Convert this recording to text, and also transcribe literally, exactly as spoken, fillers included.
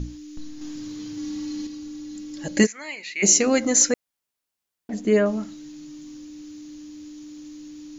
А ты знаешь, я сегодня свои сделала.